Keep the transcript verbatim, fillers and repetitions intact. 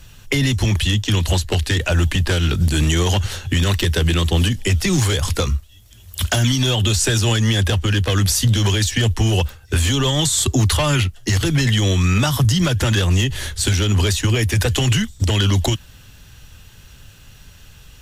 et les pompiers qui l'ont transporté à l'hôpital de Niort. Une enquête a bien entendu été ouverte. Un mineur de seize ans et demi interpellé par le psych de Bressuire pour violence, outrage et rébellion. Mardi matin dernier, ce jeune Bressuirais était attendu dans les locaux